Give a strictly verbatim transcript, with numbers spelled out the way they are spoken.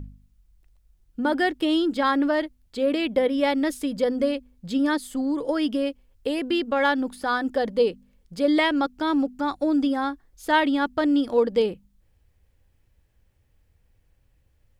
मगर केईं जानवर जेह्ड़े डरियै नस्सी जंदे जि'यां सूर होई गे एह् बी बड़ा नुकसान करदे जेल्लै मक्कां मुक्कां होंदियां साढ़ियां भन्नी ओड़दे